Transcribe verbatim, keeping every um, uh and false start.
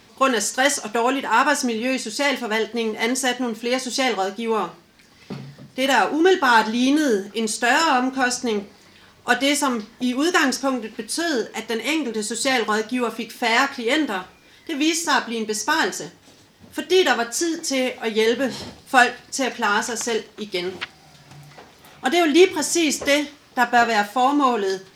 På grund af stress og dårligt arbejdsmiljø i socialforvaltningen ansat nogle flere socialrådgivere. Det, der umiddelbart lignede en større omkostning, og det, som i udgangspunktet betød, at den enkelte socialrådgiver fik færre klienter, det viste sig at blive en besparelse, fordi der var tid til at hjælpe folk til at klare sig selv igen. Og det er jo lige præcis det, der bør være formålet